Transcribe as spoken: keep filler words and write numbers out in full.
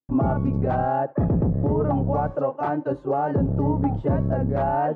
mabigat. Purong kwatro kantos, walang tubig siya't agad.